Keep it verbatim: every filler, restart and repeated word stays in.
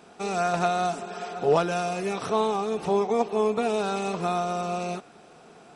ولا يخاف عقباها.